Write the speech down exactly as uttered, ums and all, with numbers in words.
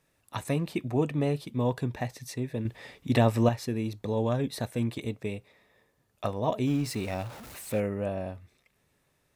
I think it would make it more competitive and you'd have less of these blowouts. I think it'd be a lot easier for uh,